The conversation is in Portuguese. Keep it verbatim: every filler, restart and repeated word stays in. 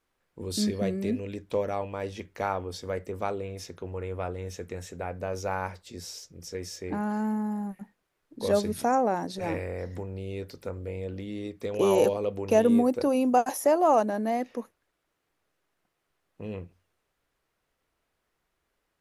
Você vai ter no Uhum. litoral mais de cá, você vai ter Valência, que eu morei em Valência, tem a Cidade das Artes, não sei se você Ah, já gosta ouvi de. falar, já. É bonito também ali, tem uma E eu orla quero bonita. muito ir em Barcelona, né? Por- Hum.